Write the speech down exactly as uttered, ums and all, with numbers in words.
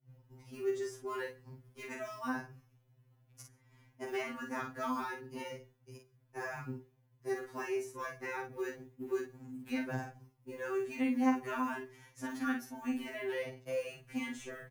he would just want to give it all up. A man without God it, it, um, in a place like that would would give up. You know, if you didn't have God, sometimes when we get in a, a pinch or